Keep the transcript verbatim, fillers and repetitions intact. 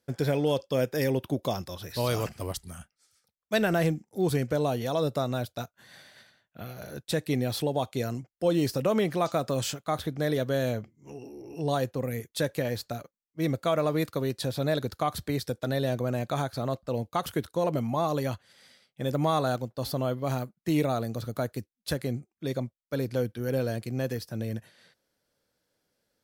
sen luotto, että ei ollut kukaan tosissaan. Toivottavasti näin. Mennään näihin uusiin pelaajiin. Aloitetaan näistä äh, Tšekin ja Slovakian pojista. Dominik Lakatos, kaksikymmentäneljä B-laituri Tšekeistä. Viime kaudella Vitkovicessa neljäkymmentäkaksi pistettä neljäkymmentäkahdeksan otteluun, kaksikymmentäkolme maalia. Ja niitä maaleja, kun tuossa noin vähän tiirailin, koska kaikki Tšekin liigan pelit löytyy edelleenkin netistä, niin